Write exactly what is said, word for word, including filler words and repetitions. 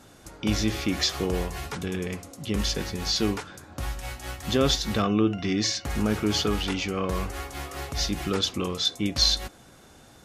easy fix for the game settings. So just download this Microsoft Visual C plus plus. It's